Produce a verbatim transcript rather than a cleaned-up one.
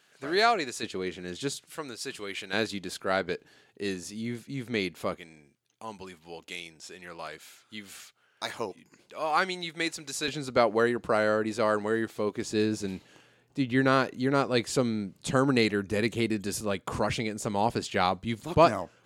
The right. reality of the situation is, just from the situation as you describe it, is you've you've made fucking unbelievable gains in your life. You've I hope. You, oh, I mean, you've made some decisions about where your priorities are and where your focus is, and dude, you're not you're not like some Terminator dedicated to like crushing it in some office job. You've Fuck but no.